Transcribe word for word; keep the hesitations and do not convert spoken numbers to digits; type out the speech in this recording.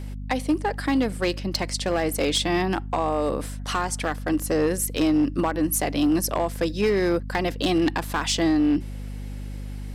I think that kind of recontextualization of past references in modern settings, or for you, kind of in a fashion